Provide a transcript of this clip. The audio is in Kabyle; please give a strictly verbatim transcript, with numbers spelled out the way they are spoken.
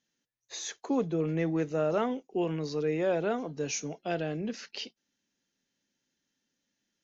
Skud ur niwiḍ ara ur neẓri ara d acu ara nefk.